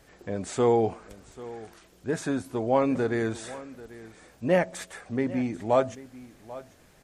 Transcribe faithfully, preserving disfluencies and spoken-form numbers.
And so this is the one that is next, maybe lodged